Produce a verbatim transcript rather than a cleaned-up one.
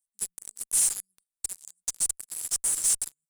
The board seemed to have despised the system.